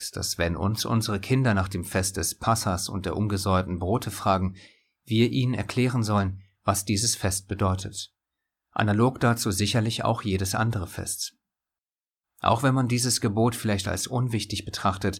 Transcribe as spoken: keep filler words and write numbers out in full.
dass wenn uns unsere Kinder nach dem Fest des Passas und der ungesäuerten Brote fragen, wir ihnen erklären sollen, was dieses Fest bedeutet. Analog dazu sicherlich auch jedes andere Fest. Auch wenn man dieses Gebot vielleicht als unwichtig betrachtet,